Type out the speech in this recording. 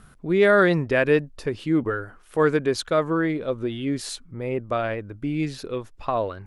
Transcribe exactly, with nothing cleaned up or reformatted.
We are indebted to Huber for the discovery of the use made by the bees of pollen.